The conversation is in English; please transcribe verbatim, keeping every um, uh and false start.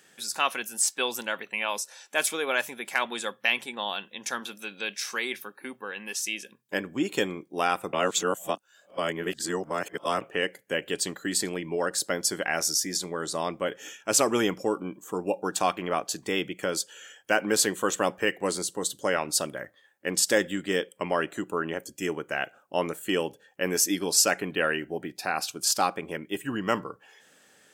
his confidence and spills into everything else. That's really what I think the Cowboys are banking on in terms of the, the trade for Cooper in this season. And we can laugh about buying a zero pick that gets increasingly more expensive as the season wears on, but that's not really important for what we're talking about today, because that missing first round pick wasn't supposed to play on Sunday. Instead, you get Amari Cooper, and you have to deal with that on the field, and this Eagles secondary will be tasked with stopping him. If you remember,